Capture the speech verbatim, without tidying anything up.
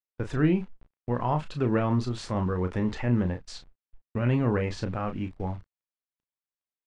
The three were off to the realms of slumber within ten minutes, running a race about equal.